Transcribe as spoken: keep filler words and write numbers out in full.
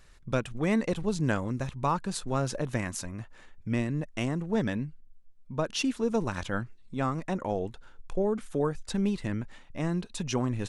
But when it was known that Bacchus was advancing, men and women, but chiefly the latter, young and old, poured forth to meet him and to join his